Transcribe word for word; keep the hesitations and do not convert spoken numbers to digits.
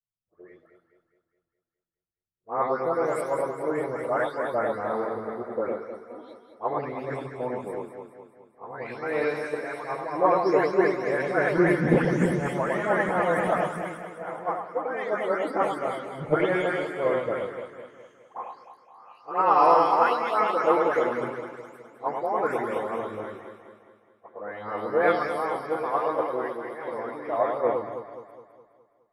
மாதத்தோட போய் எனக்கு காய்ச்சாங்க நான் ஒரு கூப்பிடல அவன் நீங்க போன் போடு அவன் என்ன ஆனா அவன் போன் அடிக்கிறான் அப்புறம் என் உதயம் வந்து நாளில் போயிருக்கீங்க